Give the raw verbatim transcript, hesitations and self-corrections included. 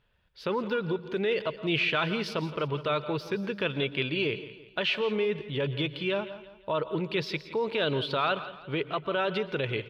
समुद्रगुप्त ने अपनी शाही संप्रभुता को सिद्ध करने के लिए अश्वमेध यज्ञ किया और उनके सिक्कों के अनुसार वे अपराजित रहे।